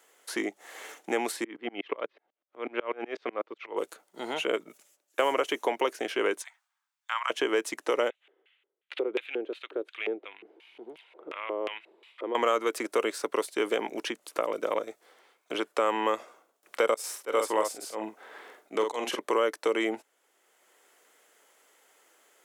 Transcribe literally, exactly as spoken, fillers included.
si nemusí vymýšľať. Hovorím, že ale ja nie som na to človek. Uh-huh. Že ja mám radšej komplexnejšie veci. Ja mám radšej veci, ktoré, ktoré definujem častokrát s klientom. Uh-huh. A, a mám rád veci, ktorých sa proste viem učiť stále ďalej. Že tam teraz, teraz vlastne som dokončil projekt, ktorý